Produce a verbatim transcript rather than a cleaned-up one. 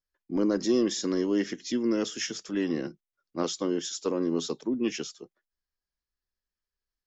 Мы надеемся на его эффективное осуществление на основе всестороннего сотрудничества